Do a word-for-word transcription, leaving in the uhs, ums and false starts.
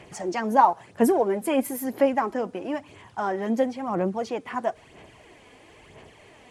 层这样绕。可是我们这一次是非常特别，因为呃仁增千宝仁波切它的